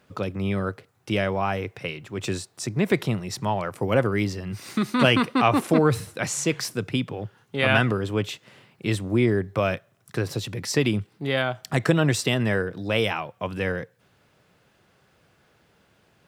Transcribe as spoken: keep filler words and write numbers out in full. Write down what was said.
like New York D I Y page, which is significantly smaller for whatever reason, like a fourth, a sixth of people yeah. of members, which is weird, but because it's such a big city. Yeah. I couldn't understand their layout of their